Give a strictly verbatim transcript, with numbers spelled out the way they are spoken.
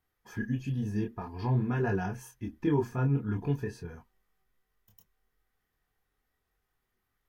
fut utilisé par Jean Malalas et Théophane le Confesseur.